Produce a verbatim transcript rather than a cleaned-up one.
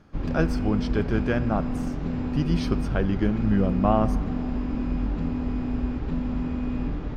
als Wohnstätte der Nats, die die Schutzheiligen Myanmars